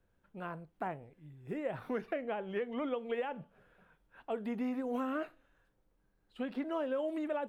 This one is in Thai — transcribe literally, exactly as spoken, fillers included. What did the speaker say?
งานแต่งเฮียไม่ใช่งานเลี้ยงรุ่นโรงเรียนเอาดีๆดิวะช่วยคิดหน่อยแล้วมีเวลา